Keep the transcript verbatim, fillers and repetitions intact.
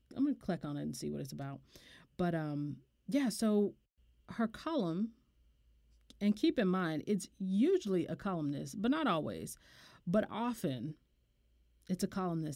I'm going to click on it and see what it's about. But um, yeah, so her column, and keep in mind, it's usually a columnist, but not always. But often it's a columnist